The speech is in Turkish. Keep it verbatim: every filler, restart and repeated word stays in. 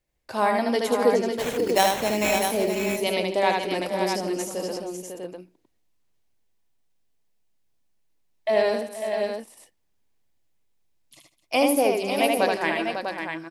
Karnım da çok acıktı. Biraz seninle sevdiğimiz yemekler hakkında konuşalım istedim. Evet, evet. En sevdiğim yemek makarna.